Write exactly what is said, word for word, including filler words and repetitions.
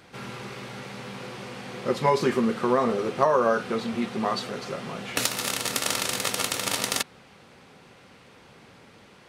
That's mostly from the Corona. The PowerArc doesn't heat the MOSFETs that much.